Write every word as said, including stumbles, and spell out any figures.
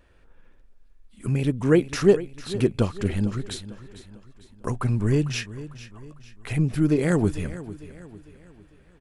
You made a great trip to get Doctor Hendricks. Broken Bridge came through the air with him.